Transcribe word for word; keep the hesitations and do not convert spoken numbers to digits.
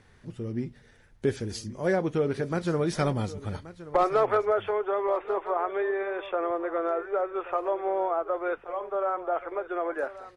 ابوترابی بفرستیم. آقای ابوترابی خدمت جناب عالی سلام عرض می‌کنم. بنده خدمت شما جناب راستوف و همه شنوندگان عزیز عرض سلام و ادب و احترام دارم. در خدمت جناب عالی هستم.